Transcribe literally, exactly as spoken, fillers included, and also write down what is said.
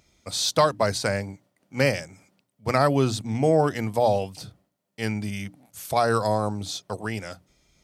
start by saying, man, when I was more involved in the firearms arena,